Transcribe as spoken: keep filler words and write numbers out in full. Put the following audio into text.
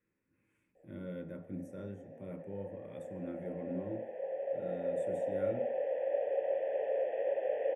euh, d'apprentissage par rapport à son environnement euh, social.